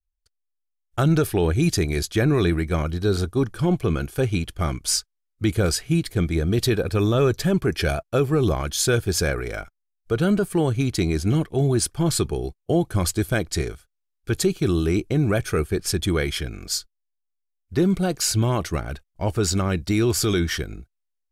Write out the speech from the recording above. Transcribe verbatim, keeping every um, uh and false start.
Underfloor heating is generally regarded as a good complement for heat pumps, because heat can be emitted at a lower temperature over a large surface area. But underfloor heating is not always possible or cost-effective, particularly in retrofit situations. Dimplex SmartRad offers an ideal solution.